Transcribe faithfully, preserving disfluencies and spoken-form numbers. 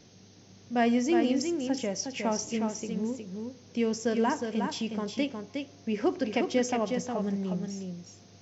By using By names using such as Choor Singh Sidhu, Teo Ser Luck and Chee Kong Tet, we hope to we capture hope to some capture of the common names. names.